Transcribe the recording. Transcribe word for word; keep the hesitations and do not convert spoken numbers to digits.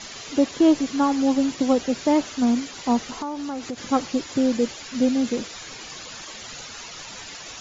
The case is now moving towards assessment of how much the club should pay the damages.